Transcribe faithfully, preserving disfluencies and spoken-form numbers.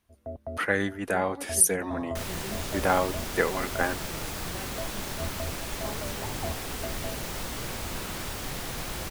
Pray without ceremony, without the organ.